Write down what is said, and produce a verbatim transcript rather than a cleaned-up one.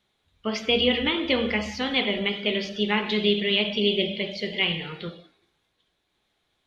Posteriormente un cassone permette lo stivaggio dei proiettili del pezzo trainato.